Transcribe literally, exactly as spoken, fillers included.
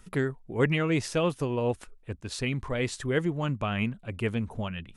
baker ordinarily sells the loaf at the same price to everyone buying a given quantity.